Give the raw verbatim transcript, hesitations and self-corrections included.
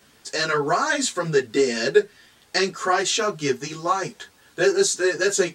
and arise from the dead, and Christ shall give thee light. That's, that's a